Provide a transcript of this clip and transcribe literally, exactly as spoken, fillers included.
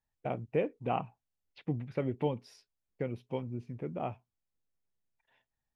Até dá. Tipo, sabe, pontos? Pequenos pontos assim, até dá.